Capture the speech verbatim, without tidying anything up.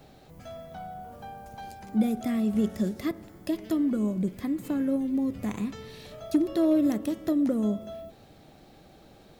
Đề tài việc thử thách các tông đồ được Thánh Phaolô mô tả: chúng tôi là các tông đồ,